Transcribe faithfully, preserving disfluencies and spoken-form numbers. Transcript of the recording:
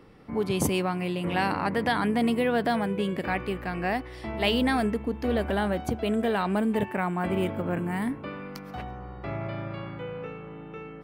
பூஜை செய்வாங்க இல்லைங்களா, அதை தான் அந்த நிகழ்வை தான் வந்து இங்கே காட்டியிருக்காங்க. லைனாக வந்து குத்து விளக்கெல்லாம் வச்சு பெண்கள் அமர்ந்திருக்கிற மாதிரி இருக்க பாருங்க.